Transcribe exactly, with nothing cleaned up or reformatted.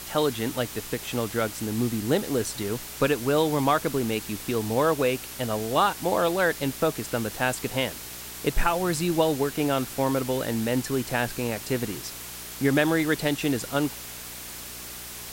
intelligent like the fictional drugs in the movie Limitless do, but it will remarkably make you feel more awake and a lot more alert and focused on the task at hand. It powers you while working on formidable and mentally tasking activities. Your memory retention is un-